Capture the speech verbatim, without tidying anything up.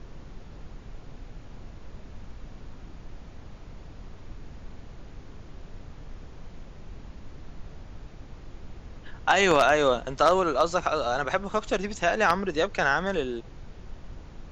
ايوه ايوه، انت اول قصدك، انا بحب اكتر دي بتهيألي عمرو دياب كان عامل